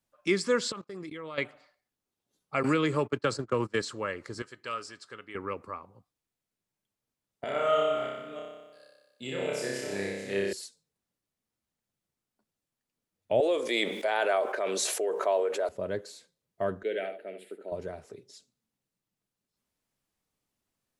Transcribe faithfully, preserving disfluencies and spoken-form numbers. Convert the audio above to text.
Is there something that you're like, I really hope it doesn't go this way, because if it does, it's going to be a real problem? Um, you know what's interesting is all of the bad outcomes for college athletics are good outcomes for college athletes.